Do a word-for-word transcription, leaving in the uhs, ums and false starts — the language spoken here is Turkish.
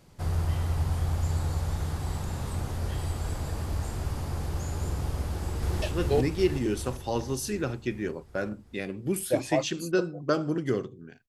Ne geliyorsa fazlasıyla hak ediyor bak. Ben yani bu seçimden ben bunu gördüm yani.